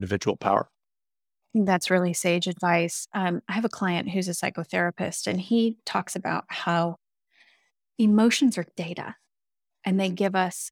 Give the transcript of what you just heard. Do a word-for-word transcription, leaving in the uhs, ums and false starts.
individual power. That's really sage advice. Um, I have a client who's a psychotherapist, and he talks about how emotions are data, and they give us